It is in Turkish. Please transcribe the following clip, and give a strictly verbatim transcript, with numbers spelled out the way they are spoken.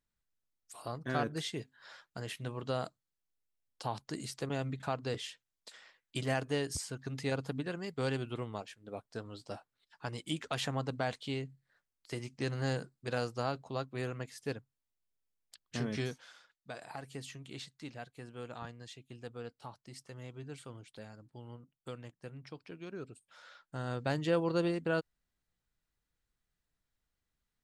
falan Evet. kardeşi. Hani şimdi burada tahtı istemeyen bir kardeş ileride sıkıntı yaratabilir mi? Böyle bir durum var şimdi baktığımızda. Hani ilk aşamada belki dediklerine biraz daha kulak verilmek isterim. Çünkü Evet. be- herkes çünkü eşit değil. Herkes böyle aynı şekilde böyle tahtı istemeyebilir sonuçta yani. Bunun örneklerini çokça görüyoruz. Ee, bence burada bir biraz